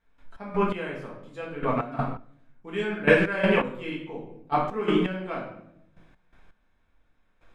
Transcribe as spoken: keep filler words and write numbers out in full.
캄보디아에서 기자들과 만나 우리는 레드라인이 어디에 있고 앞으로 이 년간